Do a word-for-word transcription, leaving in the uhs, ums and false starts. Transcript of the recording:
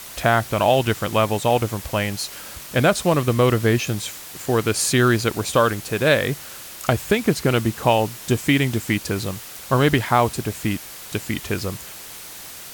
attacked on all different levels, all different planes. And that's one of the motivations f- for this series that we're starting today. I think it's going to be called Defeating Defeatism, or maybe How to Defeat Defeatism.